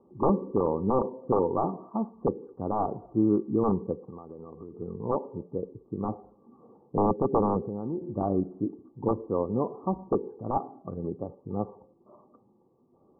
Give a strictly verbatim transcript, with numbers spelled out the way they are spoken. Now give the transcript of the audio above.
ご章の今日ははち節からじゅうよん節までの部分を見ていきます。えー、ペテロの手紙第一ご章のはち節からお読みいたします。